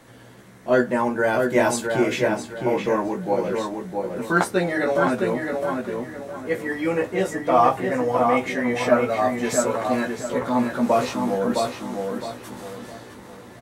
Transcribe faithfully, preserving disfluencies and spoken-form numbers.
our downdraft our gasification, gasification outdoor wood boilers. Outdoor wood boilers. The first thing you're going to want to do, you're going to want to do, if your unit isn't off, you're going to want to make sure you shut it off just so it can't kick on the combustion blowers.